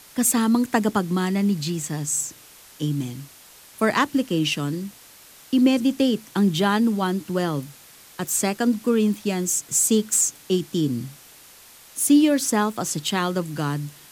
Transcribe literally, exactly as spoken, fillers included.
kasamang tagapagmana ni Jesus. Amen. For application, i-meditate ang John one twelve at Second Corinthians six eighteen. See yourself as a child of God